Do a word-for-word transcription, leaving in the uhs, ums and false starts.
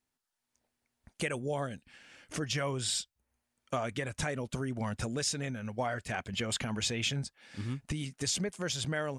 get a warrant for Joe's, uh, get a Title three warrant to listen in and a wiretap in Joe's conversations. Mm-hmm. The the Smith versus Maryland